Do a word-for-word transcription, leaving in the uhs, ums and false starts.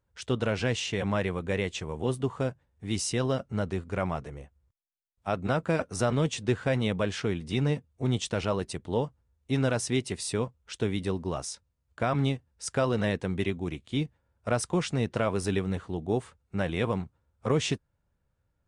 что дрожащее марево горячего воздуха висело над их громадами. Однако за ночь дыхание большой льдины уничтожало тепло, и на рассвете все, что видел глаз — камни, скалы на этом берегу реки, роскошные травы заливных лугов на левом, рощи